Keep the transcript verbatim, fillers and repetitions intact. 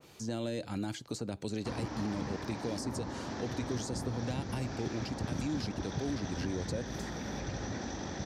ďalej a na všetko sa dá pozrieť aj inou optikou a síce optikou, že sa z toho dá aj poučiť a využiť to, použiť v živote.